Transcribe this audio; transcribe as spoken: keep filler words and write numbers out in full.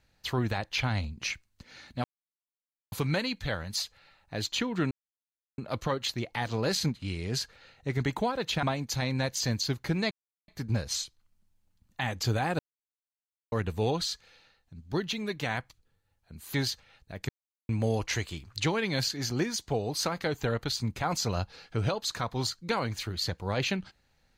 through that change. Now, for many parents, as children approach the adolescent years, it can be quite a challenge to maintain that sense of connectedness. Add to that or a divorce, and bridging the gap and fears that can be more tricky. Joining us is Liz Paul, psychotherapist and counsellor who helps couples going through separation.